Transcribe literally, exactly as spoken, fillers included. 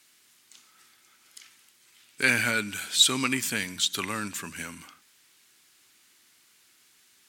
They had so many things to learn from him.